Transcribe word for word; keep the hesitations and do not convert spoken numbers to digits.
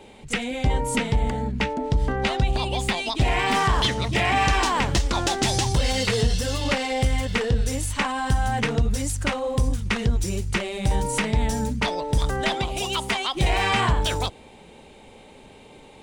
Dancing. Let me hear you say yeah, yeah. Whether the weather is hot or it's cold, we'll be dancing. Let me hear you say yeah.